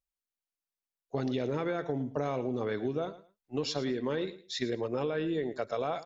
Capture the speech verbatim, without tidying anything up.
Quan hi anava a comprar alguna beguda, no sabia mai si demanar-la-hi en català